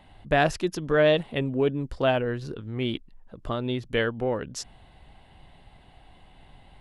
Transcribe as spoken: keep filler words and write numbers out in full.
baskets of bread and wooden platters of meat upon these bare boards.